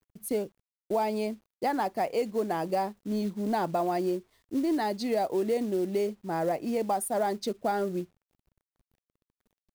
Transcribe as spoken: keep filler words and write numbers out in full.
na-abawanye yana ka ego na-aga n'ihu na-abawanye, ndị Naịjirịa ole na ole maara ihe gbasara nchekwa nri.